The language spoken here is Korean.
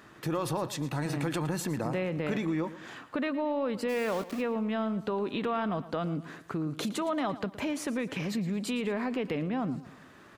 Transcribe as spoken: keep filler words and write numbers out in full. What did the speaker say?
들어서 지금 당에서 네. 결정을 했습니다. 네, 네. 그리고요. 그리고 이제 어떻게 보면 또 이러한 어떤 그 기존의 어떤 페이스를 계속 유지를 하게 되면